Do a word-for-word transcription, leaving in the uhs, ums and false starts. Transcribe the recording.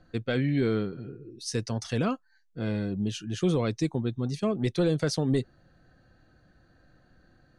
n'avais pas eu euh, cette entrée-là, euh, mais les choses auraient été complètement différentes. Mais toi, de la même façon. Mais